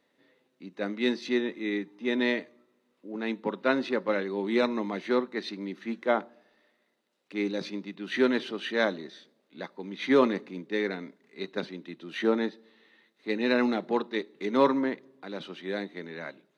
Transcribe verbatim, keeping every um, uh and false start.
y también eh, tiene una importancia para el gobierno mayor que significa que las instituciones sociales, las comisiones que integran estas instituciones, generan un aporte enorme a la sociedad en general.